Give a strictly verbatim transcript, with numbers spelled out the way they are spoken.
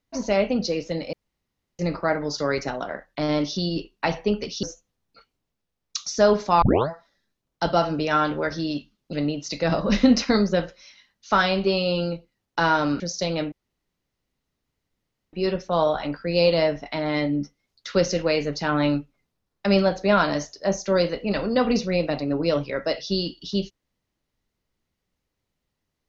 to say, I think Jason is an incredible storyteller, and he, I think that he's so far above and beyond where he even needs to go in terms of finding um, interesting and beautiful and creative and twisted ways of telling. I mean, let's be honest, a story that, you know, nobody's reinventing the wheel here, but he he